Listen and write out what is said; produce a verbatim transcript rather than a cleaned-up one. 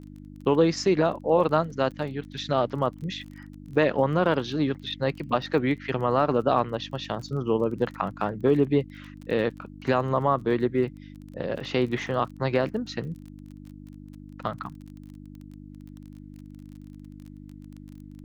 Dolayısıyla oradan zaten yurt dışına adım atmış ve onlar aracılığıyla yurt dışındaki başka büyük firmalarla da anlaşma şansınız olabilir kanka. Hani böyle bir e, planlama, böyle bir e, şey düşün aklına geldi mi senin? Kankam.